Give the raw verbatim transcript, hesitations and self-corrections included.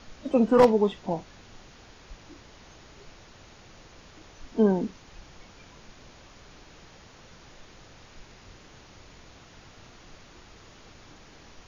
좀 들어보고 싶어. 응.